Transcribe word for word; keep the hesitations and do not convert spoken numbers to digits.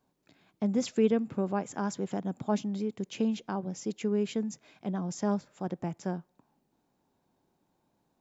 And this freedom provides us with an opportunity to change our situations and ourselves for the better.